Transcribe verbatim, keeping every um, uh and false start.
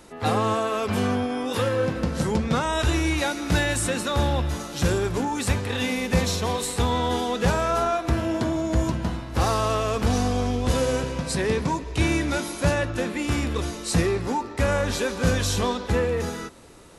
Amoureux, je vous marie à mes seize ans, je vous écris des chansons d'amour. Amoureux, c'est vous qui me faites vivre, c'est vous que je veux chanter.